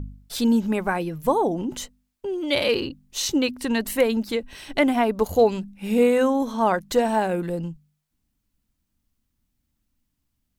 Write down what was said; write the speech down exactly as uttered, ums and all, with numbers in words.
Je niet meer waar je woont? Nee, snikte het ventje en hij begon heel hard te huilen.